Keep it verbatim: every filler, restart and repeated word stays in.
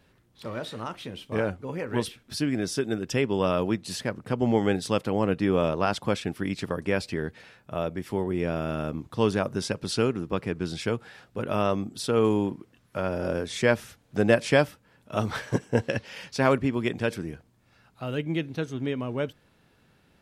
So that's an auction spot. Yeah. Go ahead, Rich. Well, speaking of sitting at the table, uh, we just have a couple more minutes left. I want to do a last question for each of our guests here uh, before we um, close out this episode of the Buckhead Business Show. But um, so, uh, Chef, the Net Chef, um, so how would people get in touch with you? Uh, they can get in touch with me at my website.